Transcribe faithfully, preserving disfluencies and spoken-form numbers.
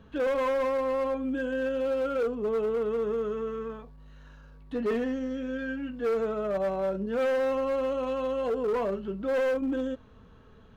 Miller, Did